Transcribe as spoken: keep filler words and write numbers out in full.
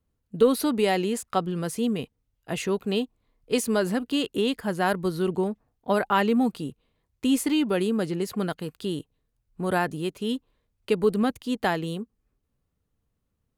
دو سو بیالیس قبل مسیح میں اشوک نے اس مذہب کے ایک ہزار بزرگوں اور عالموں کی تیسری بڑی مجلس منعقد کی مراد یہ تھی کہ بدھ مت کی تعلیم